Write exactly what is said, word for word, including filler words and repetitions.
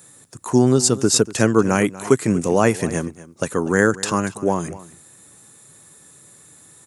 The coolness of the September night quickened the life in him like a rare tonic wine.